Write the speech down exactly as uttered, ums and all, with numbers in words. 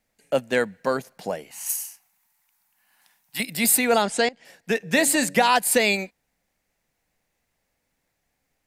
of their birthplace. Do you, do you see what I'm saying? This is God saying,